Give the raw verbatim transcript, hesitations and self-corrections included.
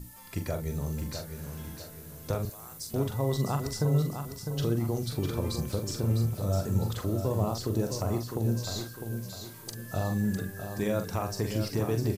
gegangen und dann zweitausendachtzehn, Entschuldigung, zweitausendvierzehn, äh, im Oktober war so der Zeitpunkt, ähm, der tatsächlich der Wende